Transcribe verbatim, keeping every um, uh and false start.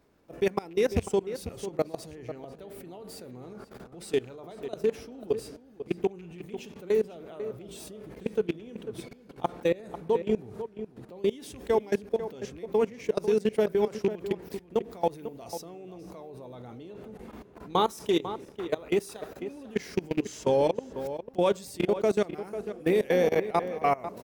permaneça sobre, sobre a nossa região até o final de semana, ou seja, ela vai trazer chuvas em torno de vinte e três a vinte e cinco, trinta milímetros até domingo. Então, isso que é o mais importante. Né? Então, a gente, às vezes a gente vai ver uma chuva que não causa inundação, não causa alagamento, mas que ela, esse acúmulo de chuva no solo pode sim ocasionar né, é, a, a,